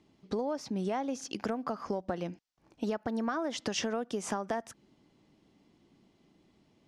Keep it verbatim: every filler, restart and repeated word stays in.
Тепло, смеялись и громко хлопали. Я понимала, что широкий солдатский